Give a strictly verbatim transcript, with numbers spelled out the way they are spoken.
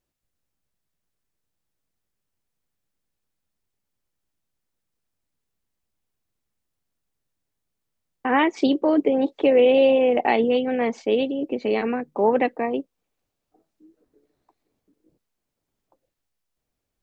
Ah, sí, pues tenéis que ver, ahí hay una serie que se llama Cobra Kai.